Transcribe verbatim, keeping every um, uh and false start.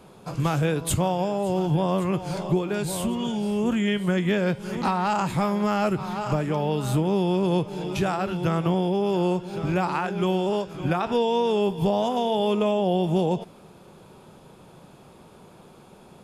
مه تابان گل سوریمه احمر بیاض و گردن و لعل و لب و بالا و